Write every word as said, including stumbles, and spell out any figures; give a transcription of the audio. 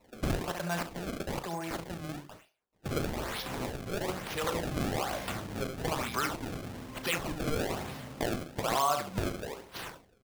What a most story of the week. Killer. Brute. Stinking. Odd.